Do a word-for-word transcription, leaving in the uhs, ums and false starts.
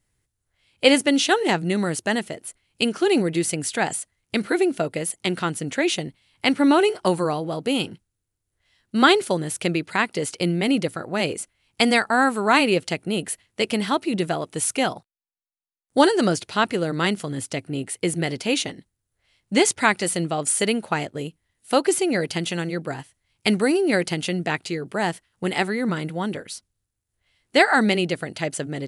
It has been shown to have numerous benefits, including reducing stress, improving focus and concentration, and promoting overall well-being. Mindfulness can be practiced in many different ways, and there are a variety of techniques that can help you develop the skill. One of the most popular mindfulness techniques is meditation. This practice involves sitting quietly, focusing your attention on your breath, and bringing your attention back to your breath whenever your mind wanders. There are many different types of meditation.